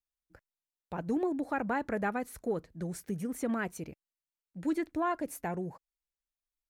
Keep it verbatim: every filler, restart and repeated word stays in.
Подумал Бухарбай продавать скот, да устыдился матери. Будет плакать старуха.